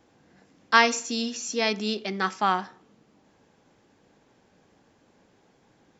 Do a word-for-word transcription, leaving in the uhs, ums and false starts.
I C C I D and NAFA